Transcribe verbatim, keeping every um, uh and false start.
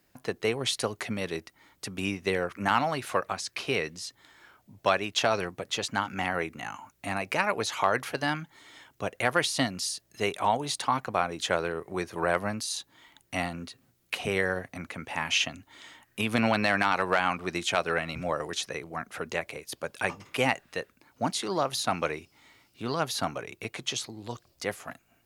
that they were still committed to be there not only for us kids, but each other, but just not married now. And I got it was hard for them, but ever since, they always talk about each other with reverence and care and compassion, even when they're not around with each other anymore, which they weren't for decades. But I get that once you love somebody, you love somebody. It could just look different.